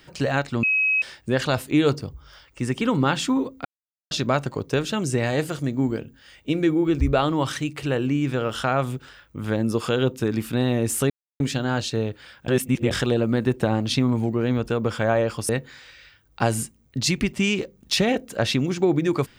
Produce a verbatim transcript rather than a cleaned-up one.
לאט לומדים, זה איך להפעיל אותו. כי זה כאילו משהו שבה אתה כותב שם, זה ההפך מגוגל. אם בגוגל דיברנו הכי כללי ורחב, ואני זוכרת לפני עשרים שנה שרציתי איך ללמד את האנשים המבוגרים יותר בחיי איך עושה, אז ג'י פי טי צ'אט, השימוש בו הוא בדיוק